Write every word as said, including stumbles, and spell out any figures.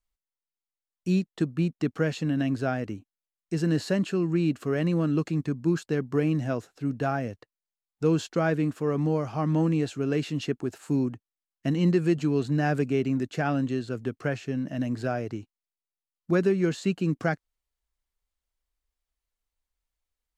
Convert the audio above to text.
Eat to Beat Depression and Anxiety is an essential read for anyone looking to boost their brain health through diet, those striving for a more harmonious relationship with food, and individuals navigating the challenges of depression and anxiety. Whether you're seeking practice